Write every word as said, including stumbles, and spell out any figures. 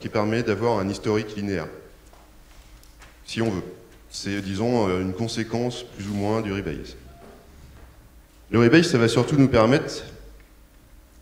qui permet d'avoir un historique linéaire, si on veut. C'est, disons, une conséquence plus ou moins du rebase. Le rebase, ça va surtout nous permettre